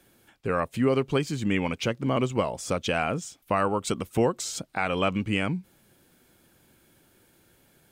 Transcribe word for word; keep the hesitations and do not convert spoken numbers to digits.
There are a few other places you may want to check them out as well, such as Fireworks at the Forks at eleven p.m.,